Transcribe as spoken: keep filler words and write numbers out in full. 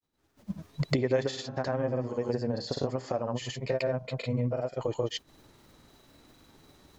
دیگه داشتم طعم وقوع زمستون رو فراموشش میکردم که این برف خوش